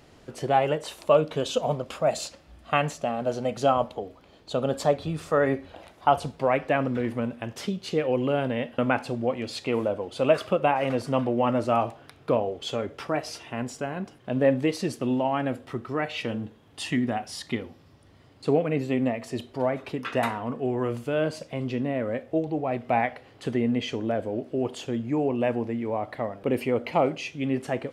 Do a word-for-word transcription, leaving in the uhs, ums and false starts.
Today let's focus on the press handstand as an example. So I'm going to take you through how to break down the movement and teach it or learn it no matter what your skill level. So let's put that in as number one as our goal. So press handstand, and then this is the line of progression to that skill. So what we need to do next is break it down or reverse engineer it all the way back to the initial level or to your level that you are currently. But if you're a coach, you need to take it